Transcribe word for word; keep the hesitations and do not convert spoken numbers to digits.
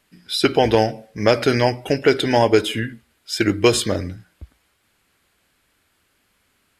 Cependant, maintenant complètement abattu, c'est le bosseman.